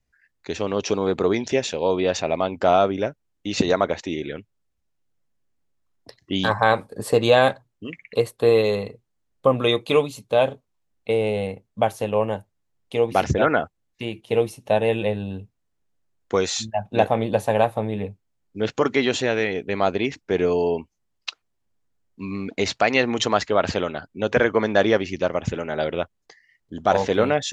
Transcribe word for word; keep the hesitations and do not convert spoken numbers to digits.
que son ocho o nueve provincias, Segovia, Salamanca, Ávila, y se llama Castilla y León. Y Ajá, sería, ¿Mm? este, por ejemplo, yo quiero visitar eh, Barcelona, quiero visitar, Barcelona, sí, quiero visitar el, el, pues la, la, no, fami- la Sagrada Familia. no es porque yo sea de, de Madrid, pero mm, España es mucho más que Barcelona. No te recomendaría visitar Barcelona, la verdad. Ok, Barcelona